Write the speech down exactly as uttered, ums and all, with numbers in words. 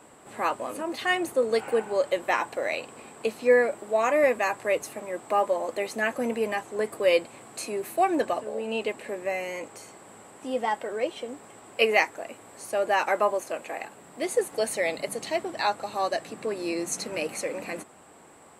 problem. Sometimes the liquid will evaporate. If your water evaporates from your bubble, there's not going to be enough liquid to form the bubble. So we need to prevent the evaporation. Exactly, so that our bubbles don't dry out. This is glycerin. It's a type of alcohol that people use to make certain kinds of